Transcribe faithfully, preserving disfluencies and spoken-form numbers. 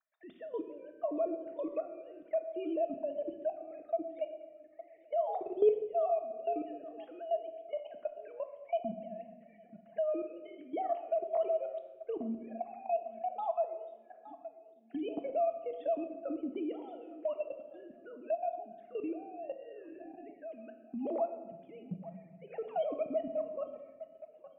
Personen om man ska tillämpa en samma kontext. Jag omges av människor som är riktiga katastroftänkare. Som gärna håller upp stora lite saker som, som inte jag håller upp stora hotfulla liksom mål kring. Det kan vara jobba med som håller